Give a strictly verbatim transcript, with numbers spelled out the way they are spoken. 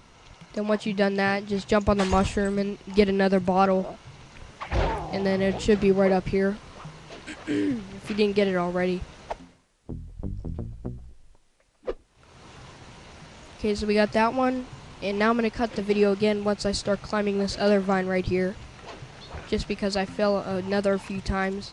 Then once you've done that, just jump on the mushroom and get another bottle. And then it should be right up here. If you didn't get it already. Okay, so we got that one. And now I'm going to cut the video again once I start climbing this other vine right here. Just because I fell another few times.